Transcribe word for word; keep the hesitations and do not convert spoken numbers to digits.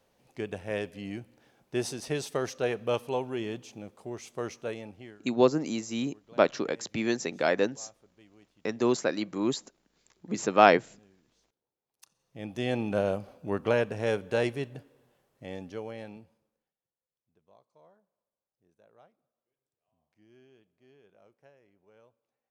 Good to have you. This is his first day at Buffalo Ridge, and of course, first day in here. It wasn't easy, but through experience and guidance, and though slightly bruised, we survived. And then uh, we're glad to have David and Joanne DeVacar. Is that right? Good, good. Okay, well,